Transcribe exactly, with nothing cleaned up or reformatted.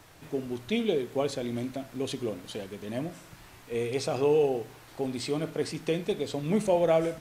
combustible del cual se alimentan los ciclones. O sea que tenemos eh, esas dos condiciones preexistentes que son muy favorables